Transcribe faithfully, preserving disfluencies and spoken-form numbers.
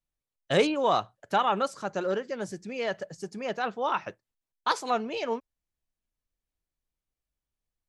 ايوه ترى نسخه الاوريجينال ستمية ستمية الف واحد اصلا. مين ومين